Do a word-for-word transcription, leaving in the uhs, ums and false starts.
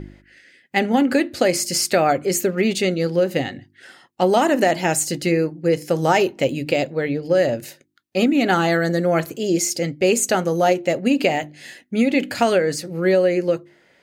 And one good place to start is the region you live in. A lot of that has to do with the light that you get where you live. Amy and I are in the Northeast, and based on the light that we get, muted colors really look